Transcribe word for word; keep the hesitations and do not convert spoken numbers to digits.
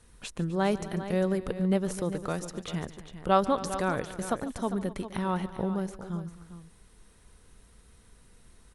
Watched them late and early, but never saw the ghost of a chance. But I was not discouraged, for something told me that the hour had almost come.